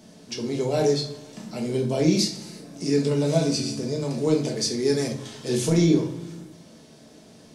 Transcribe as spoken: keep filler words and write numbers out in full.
ocho mil hogares a nivel país, y dentro del análisis, y teniendo en cuenta que se viene el frío,